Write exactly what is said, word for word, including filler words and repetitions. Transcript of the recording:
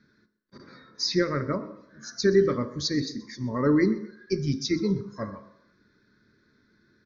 Sya ɣer da, tettali-d ɣef usayes deg tmeɣriwin i d-yettilin deg uxxam-a.